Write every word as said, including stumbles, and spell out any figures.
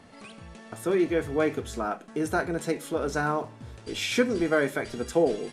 I thought you'd go for Wake Up Slap. Is that going to take Flutters out? It shouldn't be very effective at all.